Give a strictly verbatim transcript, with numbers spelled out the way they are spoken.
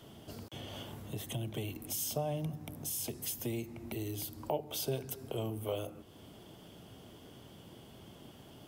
is going to be sine sixty is opposite over